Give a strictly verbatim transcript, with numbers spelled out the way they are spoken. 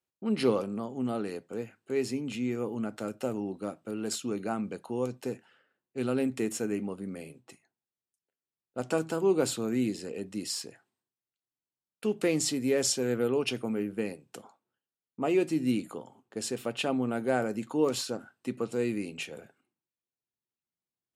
Un giorno una lepre prese in giro una tartaruga per le sue gambe corte e la lentezza dei movimenti. La tartaruga sorrise e disse: «Tu pensi di essere veloce come il vento, ma io ti dico che se facciamo una gara di corsa ti potrei vincere».